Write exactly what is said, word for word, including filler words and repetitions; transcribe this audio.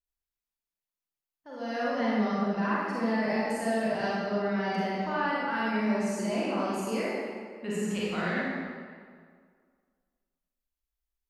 Hello and welcome back to another episode of Over My Dead Pod. I'm your host today, Holly Spear. This is Kate Carter.